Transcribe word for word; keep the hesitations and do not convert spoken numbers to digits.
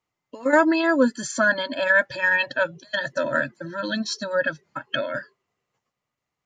Boromir was the son and heir apparent of Denethor, the ruling steward of Gondor.